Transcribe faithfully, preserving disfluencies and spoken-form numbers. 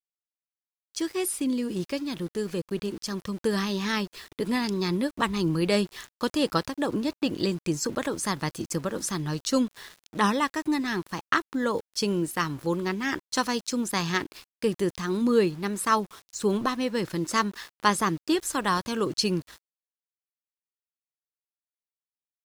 Trước hết xin lưu ý các nhà đầu tư về quy định trong thông tư hai mươi hai được Ngân hàng Nhà nước ban hành mới đây có thể có tác động nhất định lên tín dụng bất động sản và thị trường bất động sản nói chung. Đó là các ngân hàng phải áp lộ trình giảm vốn ngắn hạn cho vay chung dài hạn kể từ tháng mười năm sau xuống ba mươi bảy phần trăm và giảm tiếp sau đó theo lộ trình